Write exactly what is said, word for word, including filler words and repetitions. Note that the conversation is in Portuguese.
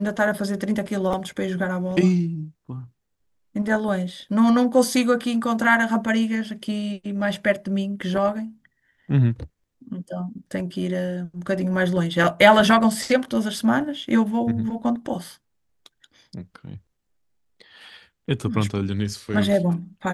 estar a fazer trinta quilómetros para ir jogar a bola. Ih, pá. Ainda é longe. Não, não consigo aqui encontrar raparigas aqui mais perto de mim que joguem. Uhum. Então tenho que ir eh, um bocadinho mais longe. El- Elas jogam sempre, todas as semanas. Eu vou, Uhum. vou quando posso. Ok. Então Mas, pronto, olha, nisso foi, mas é bom.